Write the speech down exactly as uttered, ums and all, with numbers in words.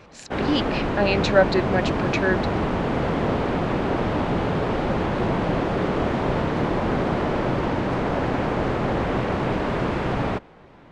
Speak, I interrupted, much perturbed.